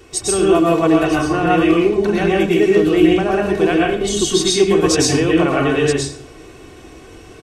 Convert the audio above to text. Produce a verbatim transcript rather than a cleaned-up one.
Ministro va a aprobar en la jornada de hoy un Real Decreto Ley para recuperar el subsidio por desempleo para mayores